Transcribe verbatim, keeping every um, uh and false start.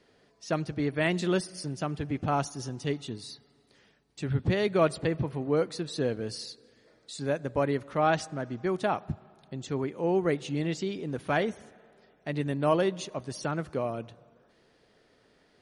some to be evangelists and some to be pastors and teachers, to prepare God's people for works of service, so that the body of Christ may be built up until we all reach unity in the faith and in the knowledge of the Son of God,